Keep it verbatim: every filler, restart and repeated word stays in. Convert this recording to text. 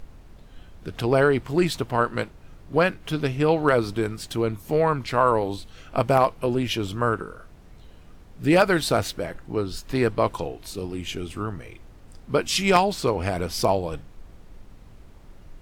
The Tulare Police Department went to the Hill residence to inform Charles about Alicia's murder. The other suspect was Thea Buchholz, Alicia's roommate, but she also had a solid